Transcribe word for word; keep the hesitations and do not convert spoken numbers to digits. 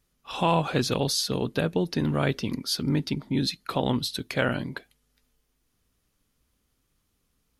Haw has also dabbled in writing, submitting music columns to Kerrang!